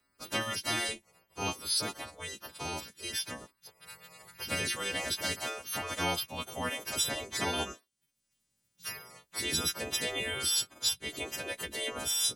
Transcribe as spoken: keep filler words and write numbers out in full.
the Thursday of the second week of Easter. Today's reading is taken from the Gospel according to Saint John. Jesus continues speaking to Nicodemus